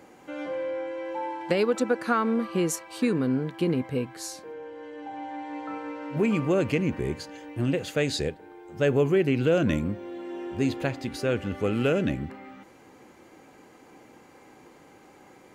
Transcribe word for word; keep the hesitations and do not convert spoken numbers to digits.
They were to become his human guinea pigs. We were guinea pigs, and let's face it, they were really learning, these plastic surgeons were learning